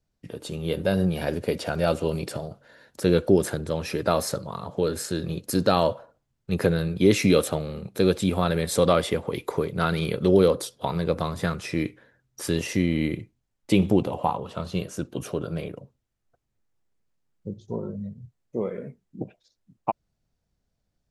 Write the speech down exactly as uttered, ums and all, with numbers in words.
的经验，但是你还是可以强调说你从这个过程中学到什么啊，或者是你知道你可能也许有从这个计划那边收到一些回馈，那你如果有往那个方向去持续进步的话，我相信也是不错的内容。不错的内容，对。